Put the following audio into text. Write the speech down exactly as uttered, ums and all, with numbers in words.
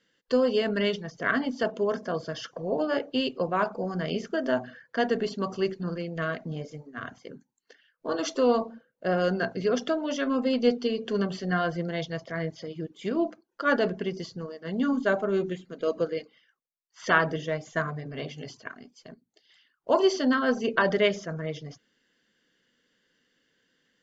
To je mrežna stranica Portal za škole i ovako ona izgleda kada bismo kliknuli na njezin naziv. Ono što još to možemo vidjeti, tu nam se nalazi mrežna stranica YouTube. Kada bi pritisnuli na nju, zapravo bismo dobili sadržaj same mrežne stranice. Ovdje se nalazi adresa mrežne stranice.